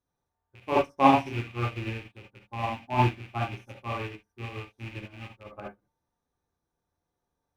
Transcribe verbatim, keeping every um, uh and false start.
The first bounces across the edge of the farm only to find a safari explorer swinging another rifle.